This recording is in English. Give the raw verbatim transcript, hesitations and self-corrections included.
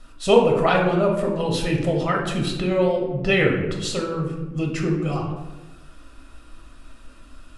So the cry went up from those faithful hearts who still dared to serve the true God.